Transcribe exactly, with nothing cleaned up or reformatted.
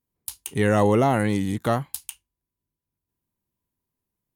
Ìràwọ̀ láàrin ìyíká.